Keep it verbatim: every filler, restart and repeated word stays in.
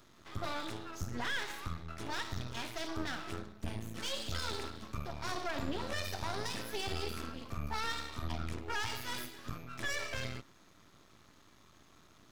from slash clutch S M now. And stay tuned to our newest online series with fun and prizes